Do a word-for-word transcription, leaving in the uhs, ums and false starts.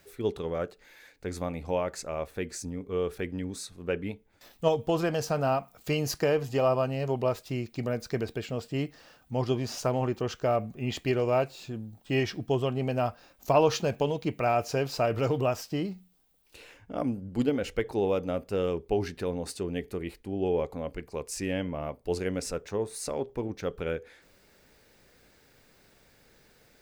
filtrovať tzv. Hoax a fake, fake news weby. No, pozrieme sa na fínske vzdelávanie v oblasti kybernetickej bezpečnosti. Možno by sa mohli troška inšpirovať. Tiež upozorníme na falošné ponuky práce v cyber oblasti. A budeme špekulovať nad použiteľnosťou niektorých toolov, ako napríklad C I E M, a pozrieme sa, čo sa odporúča pre